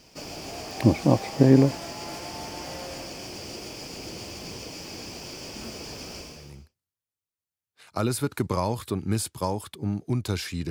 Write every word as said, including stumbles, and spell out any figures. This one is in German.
Noch abspielen. Alles wird gebraucht und missbraucht, um Unterschiede